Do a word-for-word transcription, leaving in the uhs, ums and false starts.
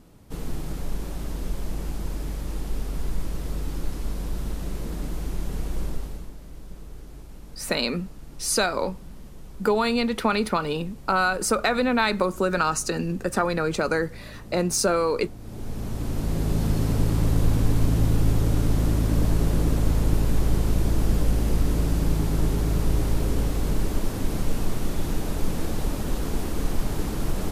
Same. So, going into twenty twenty, uh, so Evan and I both live in Austin. That's how we know each other. And so it